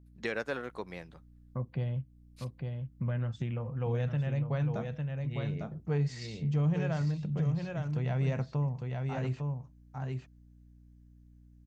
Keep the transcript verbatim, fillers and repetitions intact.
De verdad te lo recomiendo. Ok, ok. Bueno, sí, lo, lo voy a Bueno, tener sí, en lo, lo cuenta. voy a tener en Y cuenta. pues Y yo pues generalmente, pues yo generalmente estoy pues abierto, estoy a abierto a dif-